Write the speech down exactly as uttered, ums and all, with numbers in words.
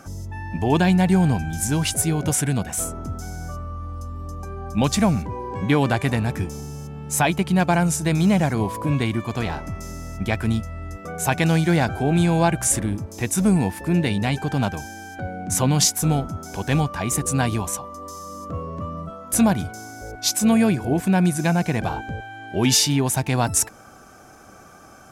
膨大な量の水を必要とするのです。もちろん量だけでなく、最適なバランスでミネラルを含んでいることや、逆に酒の色や香味を悪くする鉄分を含んでいないことなど、その質もとても大切な要素。つまり質の良い豊富な水がなければ美味しいお酒は作